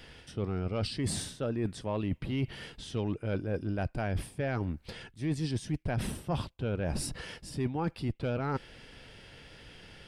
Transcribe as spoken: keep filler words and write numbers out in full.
sur un rocher solide, tu vas avoir les pieds sur euh, la, la terre ferme. Dieu dit, je suis ta forteresse. C'est moi qui te rends